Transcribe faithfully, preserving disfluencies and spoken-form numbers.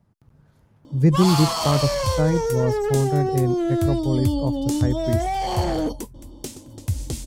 Within this part of the site was founded an necropolis of the high priest.